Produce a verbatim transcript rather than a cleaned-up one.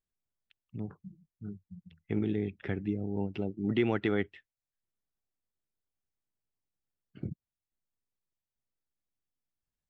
Humiliate कर दिया वो, मतलब डिमोटिवेट।